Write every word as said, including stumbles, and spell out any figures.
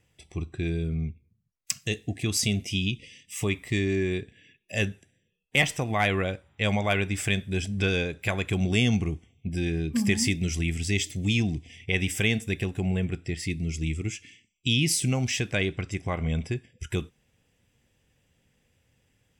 porque o que eu senti foi que a, esta Lyra é uma Lyra diferente das, daquela que eu me lembro de, de ter uhum. sido nos livros. Este Will é diferente daquele que eu me lembro de ter sido nos livros, e isso não me chateia particularmente, porque eu